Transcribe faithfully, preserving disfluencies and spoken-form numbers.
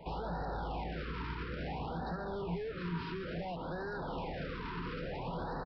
Turn a little bit and shoot it back there.